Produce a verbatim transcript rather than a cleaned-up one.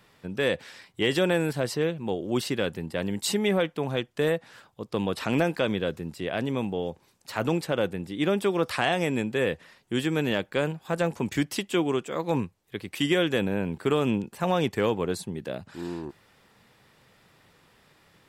근데 예전에는 사실 뭐 옷이라든지 아니면 취미 활동할 때 어떤 뭐 장난감이라든지 아니면 뭐 자동차라든지 이런 쪽으로 다양했는데 요즘에는 약간 화장품, 뷰티 쪽으로 조금 이렇게 귀결되는 그런 상황이 되어버렸습니다. 음.